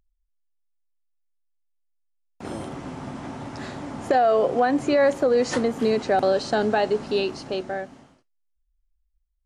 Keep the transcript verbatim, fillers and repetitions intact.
So once your solution is neutral, as shown by the pH paper,